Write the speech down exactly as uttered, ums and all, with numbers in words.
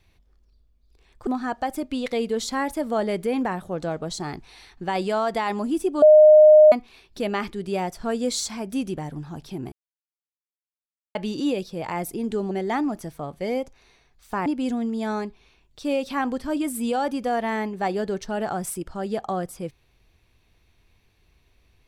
محبت بی قید و شرط والدین برخوردار باشن و یا در محیطی باشن که محدودیت‌های شدیدی بر اون حاکمه. طبیعیه که از این دو ملل متفاوت فردی بیرون میان که کمبودهای زیادی دارن و یا دچار آسیب‌های عاطفی